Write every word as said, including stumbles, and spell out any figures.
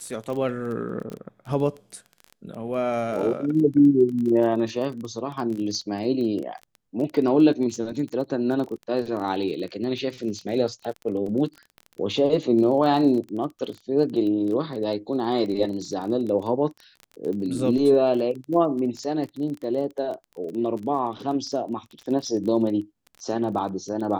يعتبر هبط هو. انا شايف بصراحه ان الاسماعيلي ممكن اقول لك من سنتين ثلاثه ان انا كنت ازعل عليه، لكن انا شايف ان الاسماعيلي يستحق الهبوط، وشايف ان هو يعني من اكتر الفرق اللي الواحد هيكون عادي يعني مش زعلان لو هبط. ليه بالظبط. بقى؟ لان هو من سنه اتنين تلاته ومن اربعه خمسه محطوط في نفس الدوامه دي، سنه بعد سنه بعد